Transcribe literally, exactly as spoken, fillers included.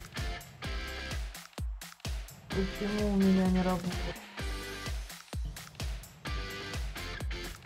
Почему у меня не работает?